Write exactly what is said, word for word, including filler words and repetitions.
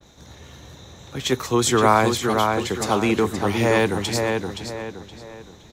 I want you to close your eyes, your eyes, or talit over your head, or head, or head, or just.